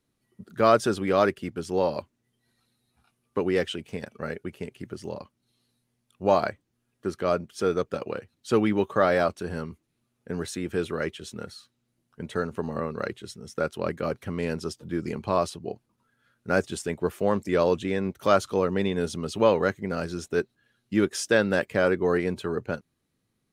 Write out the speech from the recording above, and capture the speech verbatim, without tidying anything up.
God says we ought to keep his law, but we actually can't, right? We can't keep his law. Why? Because God set it up that way. So we will cry out to him and receive his righteousness and turn from our own righteousness. That's why God commands us to do the impossible. And I just think Reformed theology and classical Arminianism as well recognizes that you extend that category into repentance.